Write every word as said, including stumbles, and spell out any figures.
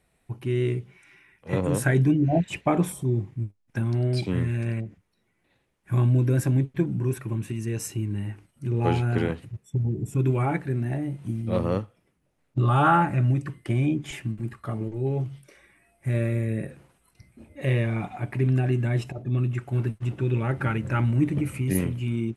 porque é, eu Aham. saí do norte para o sul, então Sim, é, é uma mudança muito brusca, vamos dizer assim, né? pode Lá, crer. eu sou, eu sou do Acre, né? E Aham. lá é muito quente, muito calor, é, a, a criminalidade está tomando de conta de tudo lá, cara, e tá muito difícil Sim.